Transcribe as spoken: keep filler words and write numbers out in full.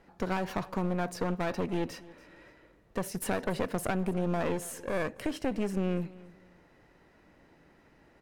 Dreifachkombination weitergeht, dass die Zeit euch etwas angenehmer ist. Äh, kriegt ihr diesen